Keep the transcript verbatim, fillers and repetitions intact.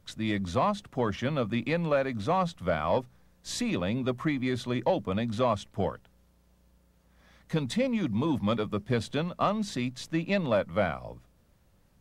the exhaust portion of the inlet exhaust valve, sealing the previously open exhaust port. Continued movement of the piston unseats the inlet valve.